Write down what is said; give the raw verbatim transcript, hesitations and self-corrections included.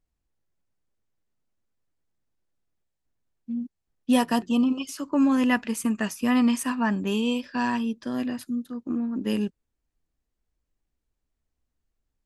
Mm. Y acá tienen eso como de la presentación en esas bandejas y todo el asunto como del...